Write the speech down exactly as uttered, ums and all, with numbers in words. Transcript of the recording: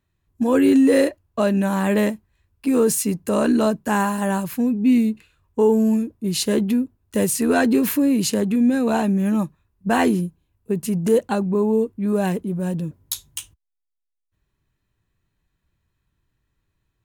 mórí lé ọ̀nà ààrẹ kí o sì tọ̀ ọ́ lọ tààrà fún bíi ogún ìṣẹ́jú. Tẹ̀síwájú fún ìṣẹ́jú mẹ́wàá mìíràn. Báyìí o ti dé Agbowo U I Ìbàdàn.